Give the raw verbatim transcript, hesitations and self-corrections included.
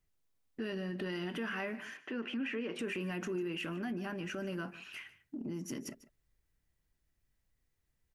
对对对，这还是这个平时也确实应该注意卫生。那你像你说那个，嗯，这这